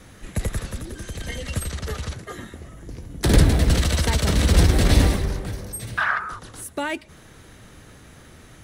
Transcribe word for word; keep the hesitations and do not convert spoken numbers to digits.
Spike.